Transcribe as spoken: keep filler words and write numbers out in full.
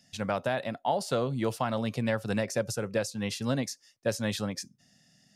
about that. And also, you'll find a link in there for the next episode of Destination Linux, Destination Linux